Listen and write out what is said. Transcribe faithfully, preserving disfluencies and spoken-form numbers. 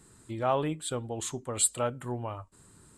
Bigàl·lics amb el substrat romà.